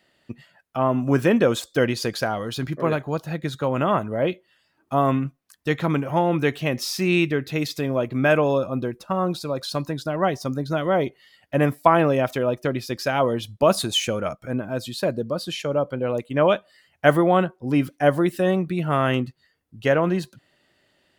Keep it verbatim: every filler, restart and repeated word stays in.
um, within those thirty-six hours. And people oh, are yeah. like, what the heck is going on, right? Um, they're coming home, they can't see, they're tasting like metal on their tongues. They're like, something's not right, something's not right. And then finally, after like thirty-six hours, buses showed up. And as you said, the buses showed up and they're like, you know what? Everyone, leave everything behind. Get on these